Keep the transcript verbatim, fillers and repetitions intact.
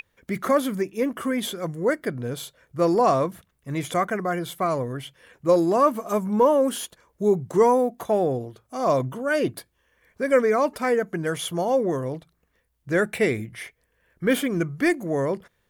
Because of the increase of wickedness, the love, and he's talking about his followers, the love of most will grow cold. Oh, great. They're going to be all tied up in their small world, their cage, missing the big world